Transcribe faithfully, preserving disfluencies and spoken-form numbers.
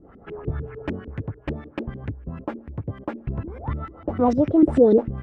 As you can see,